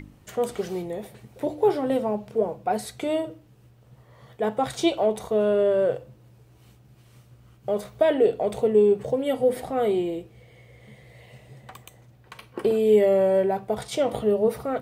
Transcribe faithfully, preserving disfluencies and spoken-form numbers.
Je pense que je mets neuf. Pourquoi j'enlève un point? Parce que la partie entre, euh, entre, pas le, entre le premier refrain et, et euh, la partie entre le refrain